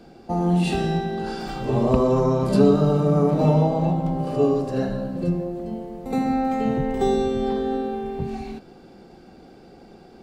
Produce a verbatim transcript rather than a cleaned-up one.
All the more for that.